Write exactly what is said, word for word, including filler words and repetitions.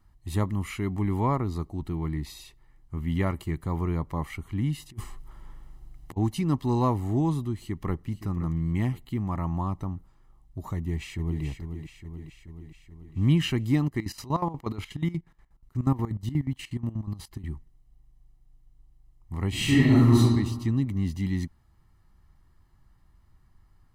Зябнувшие бульвары закутывались в яркие ковры опавших листьев. Паутина плыла в воздухе, пропитанном мягким ароматом уходящего лета. Миша, Генка и Слава подошли к Новодевичьему монастырю. В расщелине высокой стены гнездились